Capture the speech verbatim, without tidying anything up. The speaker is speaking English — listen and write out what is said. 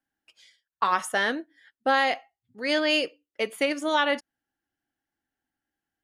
awesome. But really, it saves a lot of